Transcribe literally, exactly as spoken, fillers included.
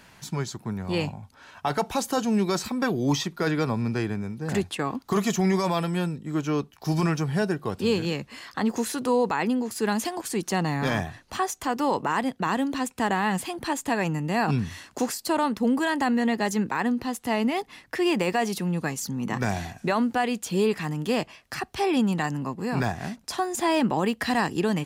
숨어 있었군요. 예. 아까 파스타 종류가 삼백오십 가지가 넘는다 이랬는데 그렇죠. 그렇게 종류가 많으면 이거 저 구분을 좀 해야 될 것 같은데. 예, 예. 아니 국수도 말린 국수랑 생국수 있잖아요. 예. 파스타도 마른, 마른 파스타랑 생파스타가 있는데요. 음. 국수처럼 동그란 단면을 가진 마른 파스타에는 크게 네 가지 종류가 있습니다. 네. 면발이 제일 가는 게 카펠린이라는 거고요. 네. 천사의 머리카락 이런